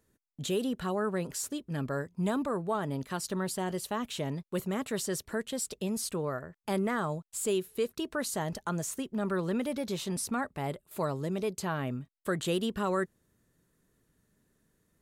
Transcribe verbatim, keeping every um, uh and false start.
J D Power ranks Sleep Number number one in customer satisfaction with mattresses purchased in-store. And now, save fifty percent on the Sleep Number Limited Edition Smart Bed for a limited time. For J D Power